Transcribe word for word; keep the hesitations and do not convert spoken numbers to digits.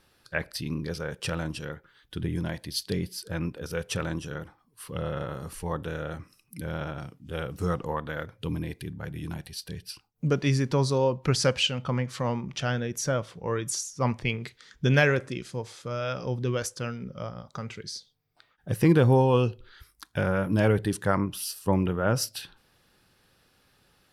acting as a challenger to the United States and as a challenger uh, for the uh, the world order dominated by the United States. But is it also a perception coming from China itself, or it's something, the narrative of uh, of the Western uh, countries? I think the whole uh, narrative comes from the West.